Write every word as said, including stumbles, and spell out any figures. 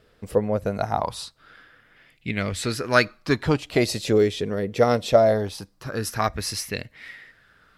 from within the house. You know, so it's like the Coach K situation, right? John Shire is his top assistant.